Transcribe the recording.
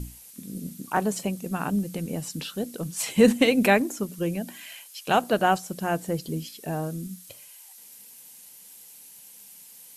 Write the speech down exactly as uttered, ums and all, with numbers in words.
alles fängt immer an mit dem ersten Schritt, um es in Gang zu bringen. Ich glaube, da darfst du tatsächlich ähm,